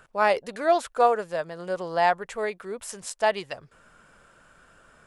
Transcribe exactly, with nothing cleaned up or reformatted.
Why, the girls go to them in little laboratory groups and study them.